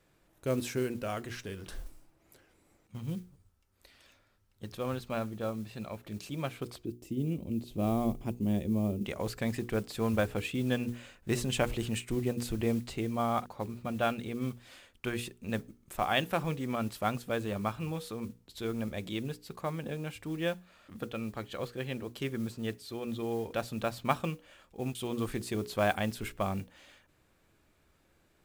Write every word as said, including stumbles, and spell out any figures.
ganz schön dargestellt. Mhm. Jetzt wollen wir das mal wieder ein bisschen auf den Klimaschutz beziehen. Und zwar hat man ja immer die Ausgangssituation bei verschiedenen wissenschaftlichen Studien zu dem Thema, kommt man dann eben durch eine Vereinfachung, die man zwangsweise ja machen muss, um zu irgendeinem Ergebnis zu kommen in irgendeiner Studie, wird dann praktisch ausgerechnet, okay, wir müssen jetzt so und so das und das machen, um so und so viel C O zwei einzusparen.